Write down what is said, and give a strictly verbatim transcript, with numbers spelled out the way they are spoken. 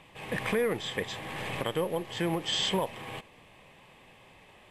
a clearance fit, but I don't want too much slop.